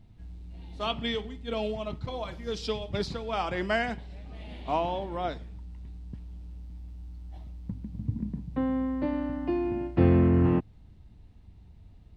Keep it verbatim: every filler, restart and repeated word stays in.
So I believe if we get on one accord, he'll show up and show out. Amen? Amen. All right.